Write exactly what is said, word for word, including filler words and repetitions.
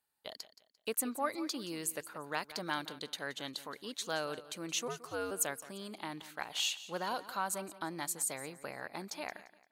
It's important to use the correct amount of detergent for each load to ensure clothes are clean and fresh without causing unnecessary wear and tear.